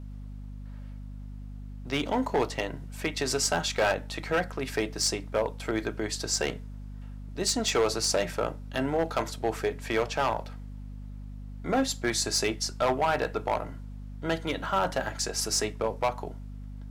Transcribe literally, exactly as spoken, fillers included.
The Encore ten features a sash guide to correctly feed the seatbelt through the booster seat. This ensures a safer and more comfortable fit for your child. Most booster seats are wide at the bottom, making it hard to access the seatbelt buckle.